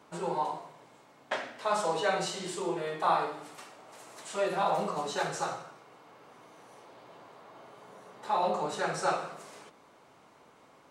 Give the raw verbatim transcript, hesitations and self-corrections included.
数哈，它手相系数呢大于，所以它往口向上，它往口向上。